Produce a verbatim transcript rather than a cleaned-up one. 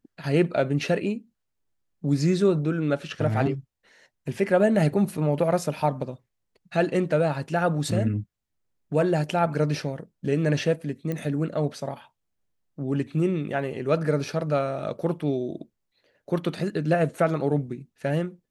هيبقى بن شرقي وزيزو، دول ما فيش خلاف عليهم. تمام. الفكره بقى ان هيكون في موضوع راس الحربه ده، هل انت بقى هتلعب وسام مم. ولا هتلعب جراديشار؟ لان انا شايف الاثنين حلوين قوي بصراحه، والاثنين يعني الواد جراديشار ده كورته كورته تحس لاعب فعلا اوروبي، فاهم؟